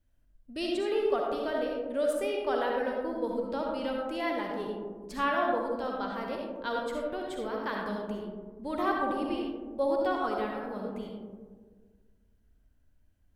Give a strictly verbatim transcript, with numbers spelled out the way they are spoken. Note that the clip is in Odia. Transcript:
ବିଜୁଳି କଟିଗଲେ ରୋଷେଇ କଲାବେଳକୁ ବହୁତ ବିରକ୍ତିଆ ଲାଗେ, ଝାଳ ବହୁତ ବାହାରେ ଆଉ ଛୋଟ ଛୁଆ କାନ୍ଦନ୍ତି, ବୁଢ଼ାବୁଢ଼ୀ ବି ବହୁତ ହଇରାଣ ହୁଅନ୍ତି ।